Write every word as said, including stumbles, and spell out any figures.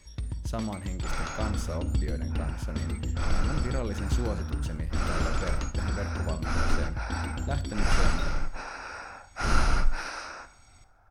samanhenkisten kanssaoppijoiden kanssa, niin annan virallisen suositukseni tähän verkkovalmennukseen lähtemiseen.